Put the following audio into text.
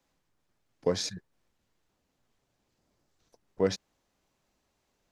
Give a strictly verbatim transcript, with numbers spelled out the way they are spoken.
Pues, sí, pues